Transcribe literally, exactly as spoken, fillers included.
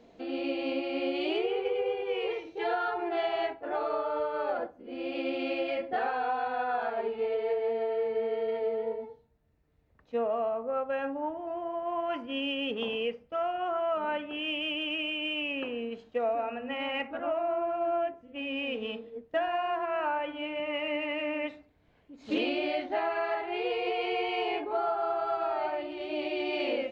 Що не процвітає, чого в лузі стоїш, що не процвітаєш, чи жари